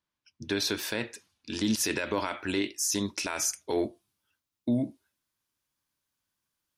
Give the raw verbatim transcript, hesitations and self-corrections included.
De ce fait, l'île s'est d'abord appelée Sintlas-o ou '.